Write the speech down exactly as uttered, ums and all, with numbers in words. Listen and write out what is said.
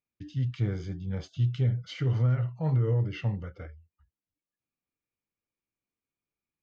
politiques et dynastiques survinrent en dehors des champs de bataille.